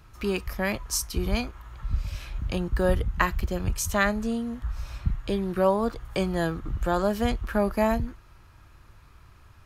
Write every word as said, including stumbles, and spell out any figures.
be a current student in good academic standing, enrolled in a relevant program,